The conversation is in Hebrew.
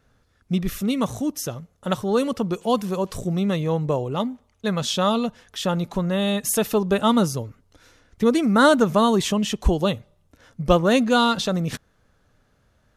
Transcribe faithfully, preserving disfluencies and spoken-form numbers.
מבפנים החוצה, אנחנו רואים אותו בעוד ועוד תחומים היום בעולם. למשל, כשאני קונה ספר באמזון. אתם יודעים מה הדבר הראשון שקורה? ברגע שאני נכנס...